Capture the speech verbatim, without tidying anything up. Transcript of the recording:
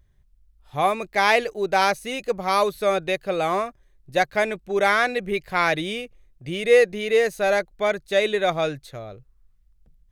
हम काल्हि उदासीक भावसँ देखलहुँ जखन पुरान भिखारी धीरे धीरे सड़क पर चलि रहल छल।